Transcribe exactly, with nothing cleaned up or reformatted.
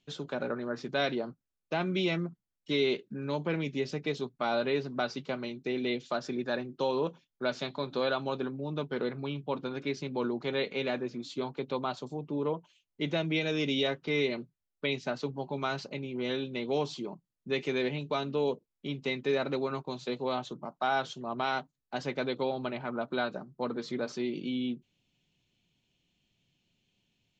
su carrera universitaria. También que no permitiese que sus padres básicamente le facilitaran todo, lo hacían con todo el amor del mundo, pero es muy importante que se involucre en la decisión que toma a su futuro. Y también le diría que pensase un poco más en nivel negocio, de que de vez en cuando intente darle buenos consejos a su papá, a su mamá, acerca de cómo manejar la plata, por decirlo así. Y